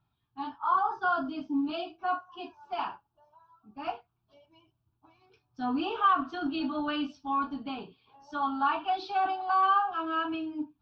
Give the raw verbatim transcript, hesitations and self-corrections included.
And also this makeup kit set. Okay? So we have two giveaways for today. So like and sharing lang ang aming